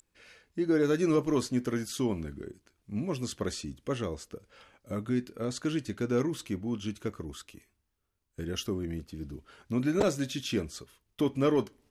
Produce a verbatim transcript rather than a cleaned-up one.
И, говорят, один вопрос нетрадиционный, говорит. Можно спросить, пожалуйста. А, говорит, а скажите, когда русские будут жить как русские? Я говорю, а что вы имеете в виду? Ну, для нас, для чеченцев, тот народ,